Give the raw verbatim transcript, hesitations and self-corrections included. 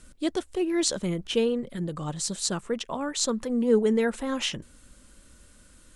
Yet the figures of Aunt Jane and the Goddess of Suffrage are something new in their fashion.